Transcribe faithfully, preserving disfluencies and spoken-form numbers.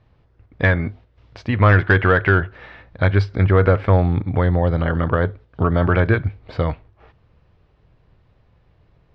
And Steve Miner's a great director. I just enjoyed that film way more than I remember I remembered I did. So